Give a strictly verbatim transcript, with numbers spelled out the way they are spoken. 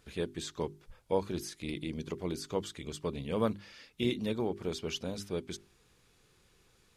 arhiepiskop Ohridski i mitropolit Skopski gospodin Jovan i njegovo preosveštenstvo episkop